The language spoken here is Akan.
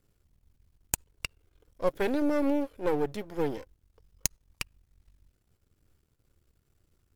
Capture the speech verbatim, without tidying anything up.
Opanimamu na wodi bronya.